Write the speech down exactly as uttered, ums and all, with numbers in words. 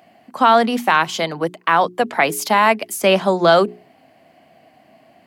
Quality fashion without the price tag. Say hello